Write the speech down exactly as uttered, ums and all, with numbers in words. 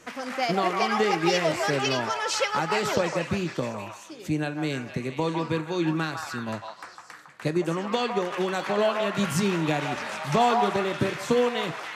Con te, no, non, non devi capivo, esserlo. Non adesso hai capito, sì, finalmente, che voglio per voi il massimo. Capito? Non voglio una colonia di zingari, voglio delle persone